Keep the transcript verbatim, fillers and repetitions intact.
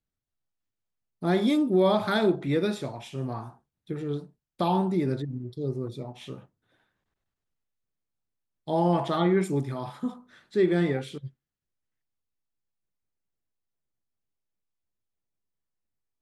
啊，英国还有别的小吃吗？就是当地的这种特色小吃。哦，炸鱼薯条，这边也是。